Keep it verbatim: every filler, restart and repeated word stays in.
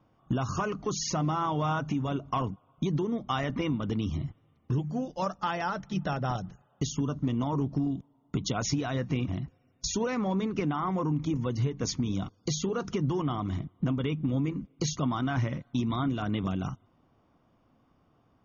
लखल्कुस समावाति वल अर्द, ये दोनों आयतें मदनी हैं। रुकू और आयात की तादाद, इस सूरत में नौ रुकू पिचासी आयतें हैं। सूरह मोमिन के नाम और उनकी वजह तस्मिया, इस सूरत के दो नाम हैं। नंबर एक मोमिन, इसका माना है ईमान लाने वाला।